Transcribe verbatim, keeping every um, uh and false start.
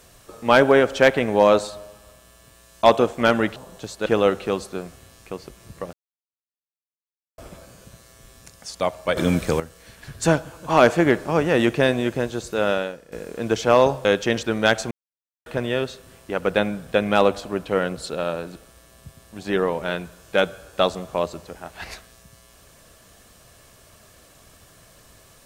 My way of checking was out of memory, just the killer kills the kills the process. Stopped by um killer. So oh, I figured oh yeah you can you can just uh, in the shell uh, change the maximum you can use. Yeah, but then then malloc returns uh, zero, and that doesn't cause it to happen.